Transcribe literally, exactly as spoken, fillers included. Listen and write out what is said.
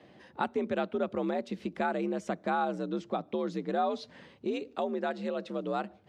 A temperatura promete ficar aí nessa casa dos quatorze graus e a umidade relativa do ar